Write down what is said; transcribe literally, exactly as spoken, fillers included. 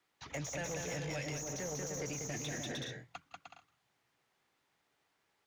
and settled in what is still the city center.